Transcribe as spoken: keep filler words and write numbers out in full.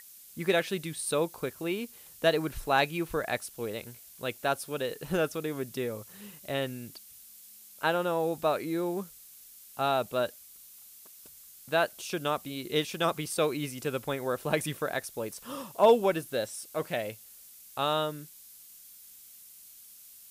you could actually do so quickly that it would flag you for exploiting. Like, that's what it that's what it would do. And I don't know about you, uh, but that should not be, it should not be so easy to the point where it flags you for exploits. Oh, what is this? Okay. Um,